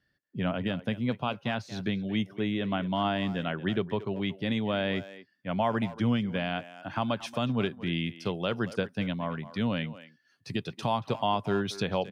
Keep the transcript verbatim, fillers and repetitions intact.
you know, again, thinking of podcasts as being weekly in my mind, and I read a book a week anyway. You know, I'm already doing that. How much fun would it be to leverage that thing I'm already doing to get to talk to authors, to help